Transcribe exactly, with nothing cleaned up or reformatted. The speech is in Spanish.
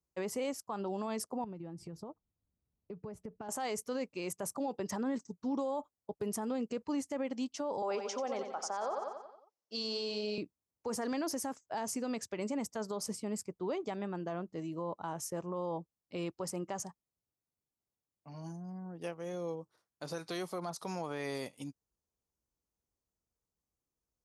A veces cuando uno es como medio ansioso, eh, pues te pasa esto de que estás como pensando en el futuro o pensando en qué pudiste haber dicho o hecho en el pasado. Y pues al menos esa ha sido mi experiencia en estas dos sesiones que tuve. Ya me mandaron, te digo, a hacerlo eh, pues en casa. Ah, ya veo. O sea, el tuyo fue más como de